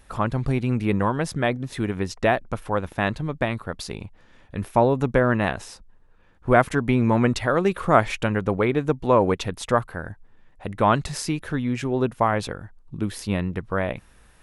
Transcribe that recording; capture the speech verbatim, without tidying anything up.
contemplating the enormous magnitude of his debt before the phantom of bankruptcy, and followed the Baroness, who, after being momentarily crushed under the weight of the blow which had struck her, had gone to seek her usual adviser, Lucien Debray.